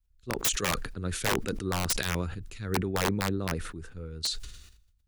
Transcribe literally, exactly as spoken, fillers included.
Clock struck, and I felt that the last hour had carried away my life with hers.